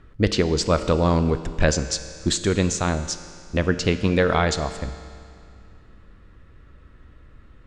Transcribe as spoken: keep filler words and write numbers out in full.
Mitya was left alone with the peasants, who stood in silence, never taking their eyes off him.